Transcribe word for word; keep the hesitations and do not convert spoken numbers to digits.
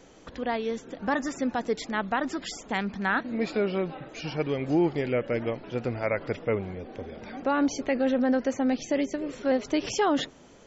która jest bardzo sympatyczna, bardzo przystępna. Myślę, że przyszedłem głównie dlatego, że ten charakter w pełni mi odpowiada. Bałam się tego, że będą te same historie co w, w tej książce.